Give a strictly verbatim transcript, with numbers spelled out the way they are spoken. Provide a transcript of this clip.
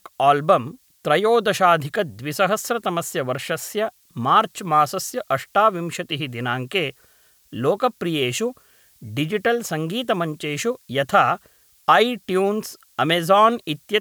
rock album त्रयोदशाधिकद्विसहस्रतमस्य वर्षस्य मार्च् मासस्य अष्टाविंशतिः दिनाङ्के लोकप्रियेषु डिजिटल् सङ्गीतमञ्चेषु यथा ऐ ट्यून्स्, अमेज़ान् इत्यत्र